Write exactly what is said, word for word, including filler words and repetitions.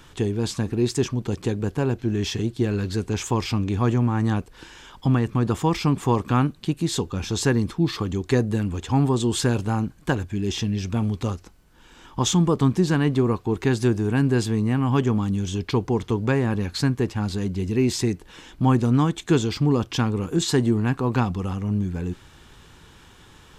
Vesznek részt és mutatják be településeik jellegzetes farsangi hagyományát, amelyet majd a farsang farkán Kiki szokása szerint húshagyó kedden vagy hamvazó szerdán településén is bemutat. A szombaton tizenegy órakor kezdődő rendezvényen a hagyományőrző csoportok bejárják Szentegyháza egy-egy részét, majd a nagy közös mulatságra összegyűlnek a Gábor Áron művelők.